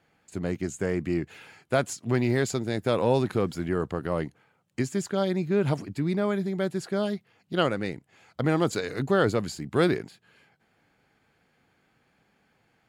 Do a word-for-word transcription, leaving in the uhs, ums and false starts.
to make his debut. That's when you hear something like that, all the clubs in Europe are going, is this guy any good? Have, do we know anything about this guy? You know what I mean? I mean, I'm not saying Aguero's obviously brilliant.